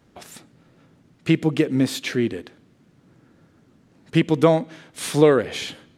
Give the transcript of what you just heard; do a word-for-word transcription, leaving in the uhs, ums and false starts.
People get mistreated. People don't flourish.